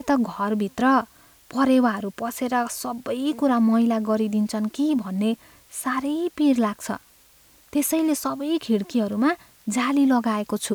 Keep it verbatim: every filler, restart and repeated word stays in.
त घरभित्र परेवाहरू पसेर सबै कुरा मैला गरिदिन्छन् कि भन्ने साह्रै पिर लाग्छ। त्यसैले सबै खिड्कीहरूमा जाली लगाएको छु।